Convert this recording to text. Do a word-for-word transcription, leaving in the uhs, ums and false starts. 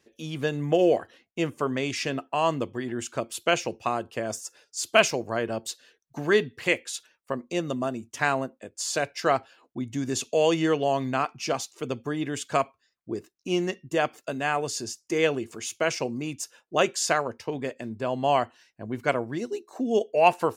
even more information on the Breeders' Cup, special podcasts, special write-ups, grid picks from In the Money talent, et cetera. We do this all year long, not just for the Breeders' Cup, with in-depth analysis daily for special meets like Saratoga and Del Mar. And we've got a really cool offer